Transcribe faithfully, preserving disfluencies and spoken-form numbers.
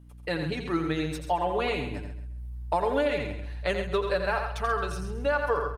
in Hebrew means on a wing. On a wing. And, the, and that term is never